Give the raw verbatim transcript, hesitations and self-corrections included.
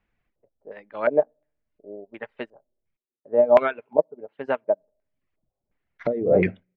جوامع وبينفذها، اللي هي جوامع اللي في مصر بينفذها بجد. ايوه ايوه.